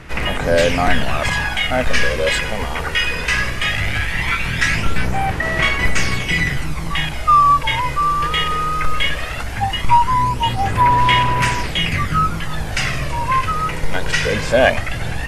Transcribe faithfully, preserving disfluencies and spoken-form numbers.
Okay, nine left. I can do this, come on. Next big thing.